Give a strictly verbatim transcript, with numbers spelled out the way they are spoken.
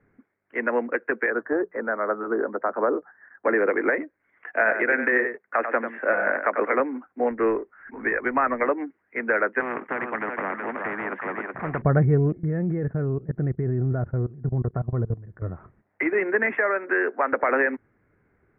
இன்னமும் எட்டு பேருக்கு என்ன நடந்தது என்ற தகவல் வெளிவரவில்லை. இரண்டு கஸ்டம்ஸ் கப்பல்களும் மூன்று விமானங்களும் இந்த இடத்தில் தேடிக்கொண்டிருப்பதாகவும் செய்தி இருக்கிறது. அந்த படகில் இலங்கையர்கள் எத்தனை பேர் இருந்தார்கள், இது போன்ற தகவல் இருக்கிறதா? இது இந்தோனேஷியாவிலிருந்து வந்த படகு